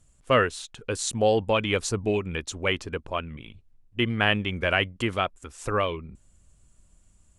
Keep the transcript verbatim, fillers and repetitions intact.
First, a small body of subordinates waited upon me, demanding that I give up the throne.